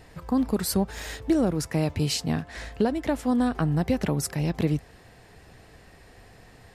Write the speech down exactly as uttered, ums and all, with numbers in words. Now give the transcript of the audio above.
конкурсу «Белорусская песня». Для микрофона Анна Петровская. Привет.